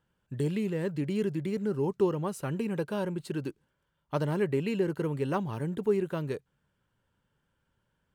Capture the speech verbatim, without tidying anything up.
டெல்லில திடீர் திடீர்னு ரோட்டோரமா சண்டை நடக்க ஆரம்பிச்சிருது, அதனால டெல்லில இருக்கறவங்க எல்லாம் அரண்டு போயிருக்காங்க.